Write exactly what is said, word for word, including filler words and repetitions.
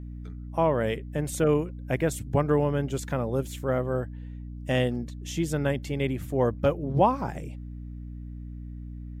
All right. And so I guess Wonder Woman just kind of lives forever, and she's in nineteen eighty-four. But why?